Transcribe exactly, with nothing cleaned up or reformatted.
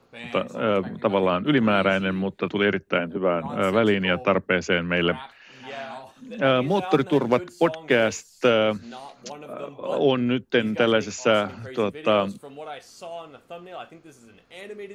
tavallaan ylimääräinen, mutta tuli erittäin hyvään väliin ja tarpeeseen meille. Moottoriturvat podcast on nyt tällaisessa tuota,